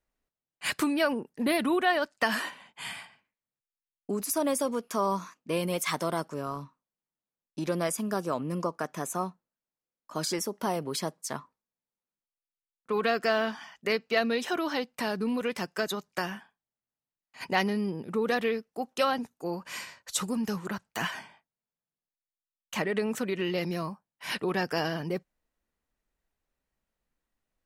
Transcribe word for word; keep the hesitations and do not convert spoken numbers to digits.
분명 내 로라였다. 우주선에서부터 내내 자더라고요. 일어날 생각이 없는 것 같아서 거실 소파에 모셨죠. 로라가 내 뺨을 혀로 핥아 눈물을 닦아줬다. 나는 로라를 꼭 껴안고 조금 더 울었다. 갸르릉 소리를 내며 로라가 내